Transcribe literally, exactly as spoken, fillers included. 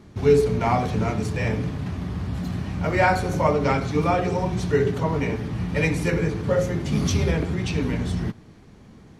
wisdom, knowledge, and understanding. And we ask, oh Father God, that you allow your Holy Spirit to come in and exhibit his perfect teaching and preaching ministry.